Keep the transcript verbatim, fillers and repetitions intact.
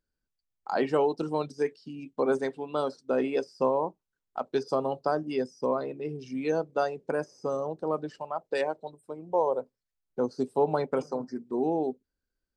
Aí já outros vão dizer que, por exemplo, não, isso daí é só a pessoa não tá ali, é só a energia da impressão que ela deixou na Terra quando foi embora. Então, se for uma impressão de dor,